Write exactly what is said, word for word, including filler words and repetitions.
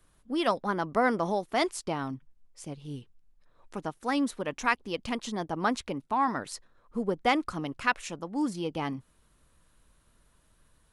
"We don't want to burn the whole fence down," said he, "for the flames would attract the attention of the Munchkin farmers, who would then come and capture the Woozy again."